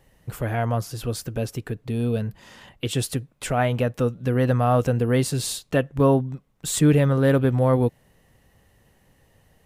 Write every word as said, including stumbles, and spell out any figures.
For Hermans, this was the best he could do, and it's just to try and get the, the rhythm out, and the races that will suit him a little bit more will